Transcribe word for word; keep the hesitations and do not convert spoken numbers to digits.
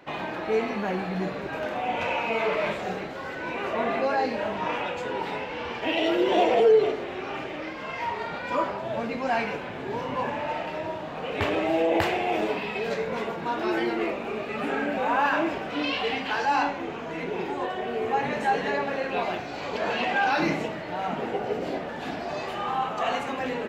तेरी भाई forty four आई चालीस चालीस का